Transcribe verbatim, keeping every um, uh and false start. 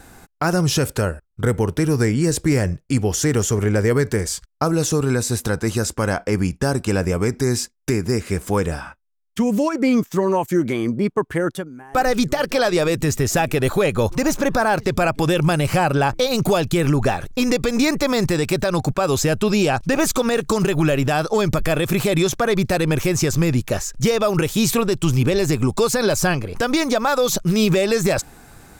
Adam Schefter, reportero de E S P N y vocero sobre la diabetes, habla sobre las estrategias para evitar que la diabetes te deje fuera. Para evitar que la diabetes te saque de juego, debes prepararte para poder manejarla en cualquier lugar. Independientemente de qué tan ocupado sea tu día, debes comer con regularidad o empacar refrigerios para evitar emergencias médicas. Lleva un registro de tus niveles de glucosa en la sangre, también llamados niveles de azúcar.